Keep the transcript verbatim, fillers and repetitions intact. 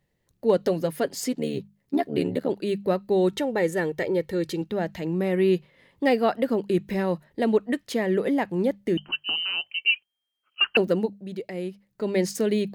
của Tổng giáo phận Sydney nhắc đến Đức Hồng Y Quá Cố trong bài giảng tại nhà thờ Chính tòa Thánh Mary. Ngài gọi Đức Hồng Y Pell là một đức cha lỗi lạc nhất từ Tổng giám mục bê đê a Komen Soli